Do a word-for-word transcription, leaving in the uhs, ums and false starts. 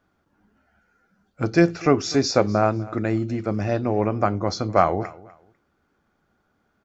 Ydi'r trowsus yma yn gwneud i fy mhen ôl ymddangos yn fawr?